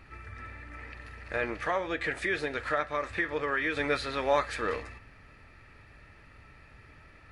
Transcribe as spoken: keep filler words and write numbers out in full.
and probably confusing the crap out of people who are using this as a walkthrough.